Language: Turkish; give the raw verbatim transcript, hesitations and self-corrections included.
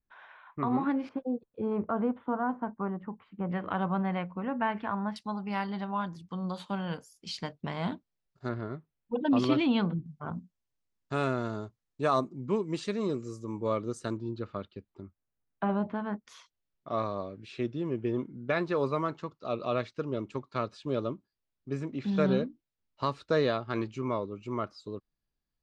Hı Ama hı. hani şey e, arayıp sorarsak böyle çok kişi geleceğiz, araba nereye koyuluyor? Belki anlaşmalı bir yerleri vardır. Bunu da sorarız işletmeye. Hı hı. Burada Anlaş. Michelin yıldızı. Ha. Ya bu Michelin yıldızlı mı bu arada? Sen deyince fark ettim. Evet, evet. Aa, bir şey değil mi? Benim bence o zaman çok ar- araştırmayalım, çok tartışmayalım. Bizim Hı hı. iftarı haftaya hani cuma olur, cumartesi olur.